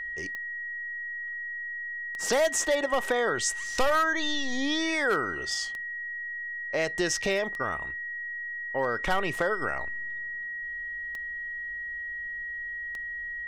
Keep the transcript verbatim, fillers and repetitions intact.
Sad state of affairs. thirty years at this campground or county fairground.